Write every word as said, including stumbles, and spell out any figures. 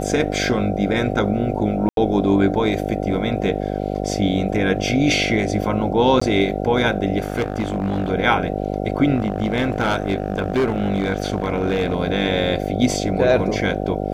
Inception diventa comunque un luogo dove poi effettivamente si interagisce, si fanno cose e poi ha degli effetti sul mondo reale, e quindi diventa eh, davvero un universo parallelo, ed è fighissimo certo. il concetto.